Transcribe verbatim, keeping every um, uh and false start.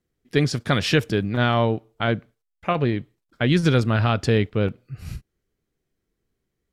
things have kind of shifted. Now, I probably, I used it as my hot take, but